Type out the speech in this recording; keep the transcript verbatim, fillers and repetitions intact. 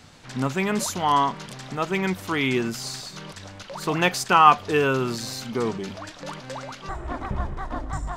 Nothing in Swamp. Nothing in Freeze. So next stop is Gobi.